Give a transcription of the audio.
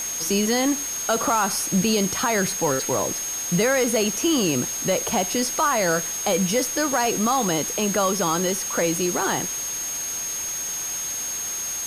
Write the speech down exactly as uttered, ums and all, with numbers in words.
season across the entire sports world. There is a team that catches fire at just the right moment and goes on this crazy run.